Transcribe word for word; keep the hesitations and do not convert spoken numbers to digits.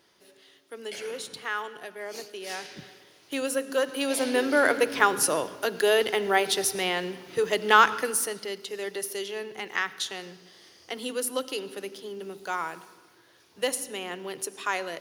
from the Jewish town of Arimathea. He was a good he was a member of the council, a good and righteous man who had not consented to their decision and action, and he was looking for the kingdom of God. This man went to Pilate